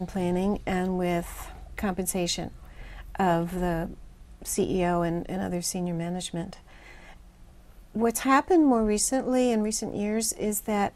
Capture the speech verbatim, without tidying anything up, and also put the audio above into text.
planning and with compensation of the C E O and, and other senior management. What's happened more recently in recent years is that